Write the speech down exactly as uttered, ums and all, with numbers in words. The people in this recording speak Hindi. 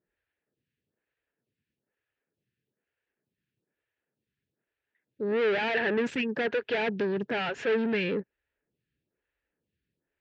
वो यार हनी सिंह का तो क्या दौर था, सही में।